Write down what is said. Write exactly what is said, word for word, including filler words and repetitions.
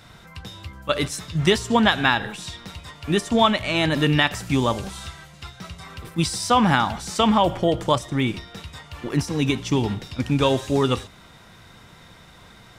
But it's this one that matters. This one and the next few levels. If we somehow, somehow pull plus three, we'll instantly get two of them. We can go for the